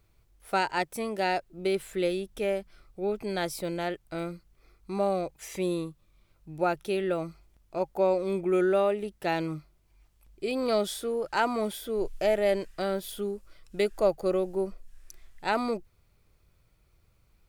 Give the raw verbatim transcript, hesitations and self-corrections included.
Faatinga befleike Route nationale un mo fin Bouaké lɔ ɔkɔ nglo lɔ likanu. Inyosu amusu R N un su be kɔkɔrɔgo amu